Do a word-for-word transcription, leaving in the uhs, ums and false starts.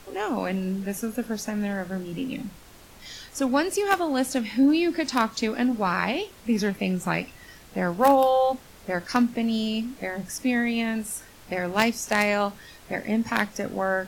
No, and this is the first time they're ever meeting you. So once you have a list of who you could talk to and why, these are things like their role, their company, their experience, their lifestyle, their impact at work,